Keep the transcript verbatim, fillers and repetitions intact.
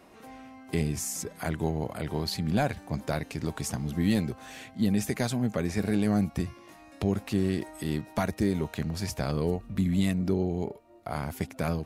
es algo, algo similar, contar qué es lo que estamos viviendo. Y en este caso me parece relevante porque eh, parte de lo que hemos estado viviendo ha afectado